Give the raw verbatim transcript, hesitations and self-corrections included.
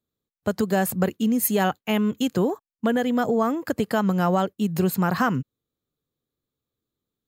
Petugas berinisial M itu menerima uang ketika mengawal Idrus Marham.